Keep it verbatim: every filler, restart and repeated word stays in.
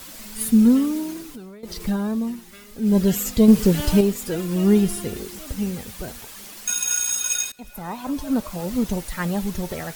Smooth, rich caramel, and the distinctive taste of Reese's peanut butter. If Sarah hadn't told Nicole, who told Tanya, who told Erica,